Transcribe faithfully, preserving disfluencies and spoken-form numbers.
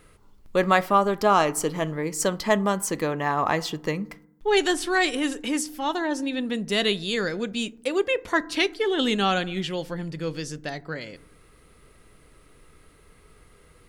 When my father died, said Henry, some ten months ago now, I should think. Wait, that's right. His his father hasn't even been dead a year. It would be it would be particularly not unusual for him to go visit that grave.